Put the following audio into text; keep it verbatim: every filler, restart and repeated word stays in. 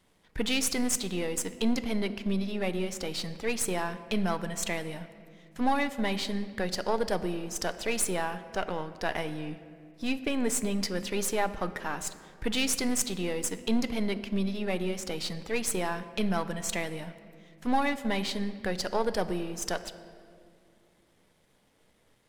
Produced in the studios of independent community radio station three C R in Melbourne, Australia. For more information, go to all the w s dot three c r dot org dot a u. You've been listening to a three C R podcast produced in the studios of independent community radio station three C R in Melbourne, Australia. For more information, go to all the w s dot